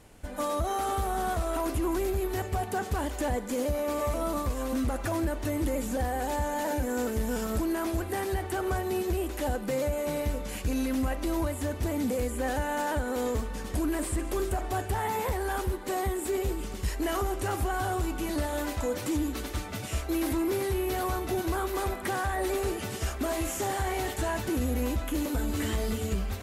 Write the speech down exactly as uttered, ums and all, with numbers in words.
Haujui nimepata pataje mpaka unapendeza. Kuna muda natamani nikabe ili mradi uweze pendeza. Kuna siku nitapata hela mpenzi na utavaa wigi la koti. Nivumilie wangu mama mkali, maisha yatabiriki. Mkali